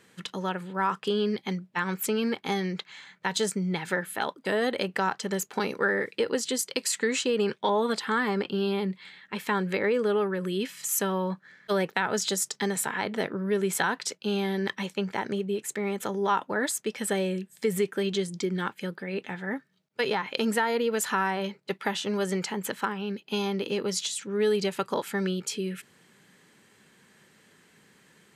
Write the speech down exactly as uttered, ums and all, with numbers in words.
a lot of rocking and bouncing, and that just never felt good. It got to this point where it was just excruciating all the time, and I found very little relief. So like that was just an aside that really sucked, and I think that made the experience a lot worse because I physically just did not feel great ever. But yeah, anxiety was high, depression was intensifying, and it was just really difficult for me to